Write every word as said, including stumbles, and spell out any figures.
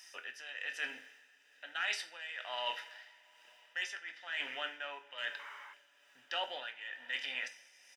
But it's a it's an, a nice way of basically playing one note but doubling it and making it